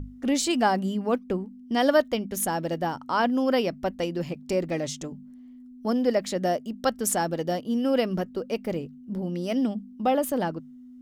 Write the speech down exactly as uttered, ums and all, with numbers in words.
ಕೃಷಿಗಾಗಿ ಒಟ್ಟು ನಲವತ್ತೆಂಟು ಸಾವಿರದ ಆರುನೂರ ಎಪ್ಪತ್ತೈದು ಹೆಕ್ಟೇರ್‌ಗಳಷ್ಟು (ಒಂದು ಲಕ್ಷದ ಇಪ್ಪತ್ತು ಸಾವಿರದ ಇನ್ನೂರ ಎಂಬತ್ತು ಎಕರೆ) ಭೂಮಿಯನ್ನು ಬಳಸಲಾಗುತ್ತದೆ.